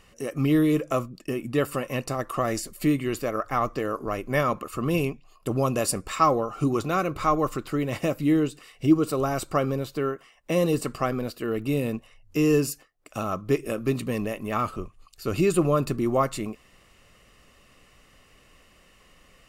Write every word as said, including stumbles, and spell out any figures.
a myriad of different Antichrist figures that are out there right now. But for me, the one that's in power, who was not in power for three and a half years, he was the last prime minister and is the prime minister again, is uh, Benjamin Netanyahu. So he's the one to be watching.